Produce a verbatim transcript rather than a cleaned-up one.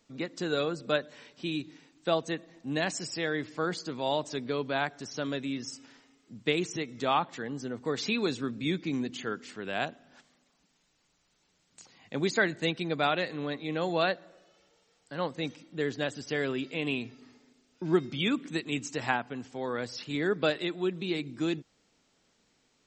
get to those, but he felt it necessary, first of all, to go back to some of these basic doctrines. And of course, he was rebuking the church for that. And we started thinking about it and went, you know what? I don't think there's necessarily any rebuke that needs to happen for us here, but it would be a good